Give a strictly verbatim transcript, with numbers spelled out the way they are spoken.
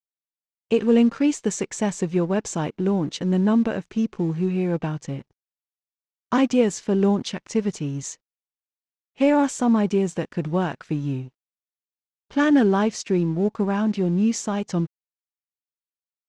It will increase the success of your website launch and the number of people who hear about it. Ideas for launch activities. Here are some ideas that could work for you. Plan a live stream walk around your new site on